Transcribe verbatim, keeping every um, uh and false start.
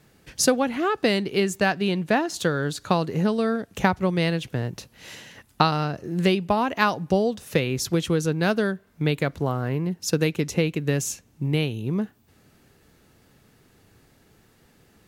So what happened is that the investors called Hiller Capital Management, uh, they bought out Boldface, which was another makeup line, so they could take this name.